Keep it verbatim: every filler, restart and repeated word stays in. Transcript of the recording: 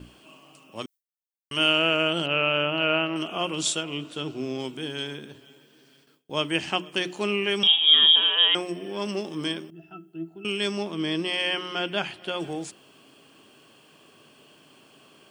وما أرسلته به وبحق كل ومؤمن بحق كل مؤمن مدحته